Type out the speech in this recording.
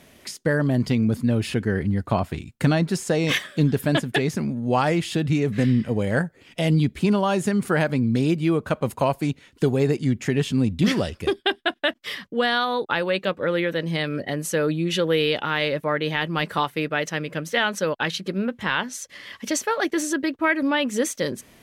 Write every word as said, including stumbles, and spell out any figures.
experimenting with no sugar in your coffee. Can I just say in defense of Jason, why should he have been aware? And you penalize him for having made you a cup of coffee the way that you traditionally do like it. Well, I wake up earlier than him, and so usually I have already had my coffee by the time he comes down, so I should give him a pass. I just felt like this is a big part of my existence.